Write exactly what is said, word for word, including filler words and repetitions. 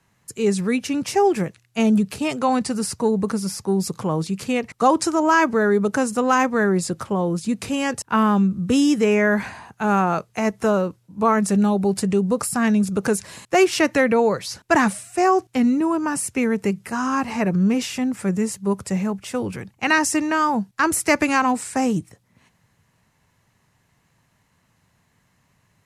is reaching children. And you can't go into the school because the schools are closed. You can't go to the library because the libraries are closed. You can't um, be there uh, at the Barnes and Noble to do book signings because they shut their doors. But I felt and knew in my spirit that God had a mission for this book to help children. And I said, no, I'm stepping out on faith.